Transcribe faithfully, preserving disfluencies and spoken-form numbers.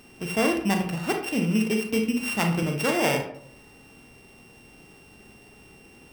The first Monica Hutchins is busy stamping a door.